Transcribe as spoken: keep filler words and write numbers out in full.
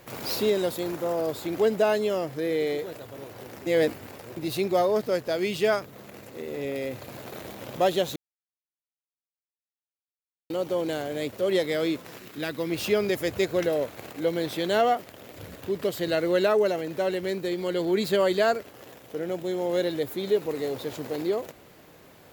Sí, en los ciento cincuenta años de veinticinco de agosto de esta villa, eh, vaya si nota una, una historia que hoy la comisión de festejo lo, lo mencionaba. Justo se largó el agua, lamentablemente vimos los gurises bailar, pero no pudimos ver el desfile porque se suspendió.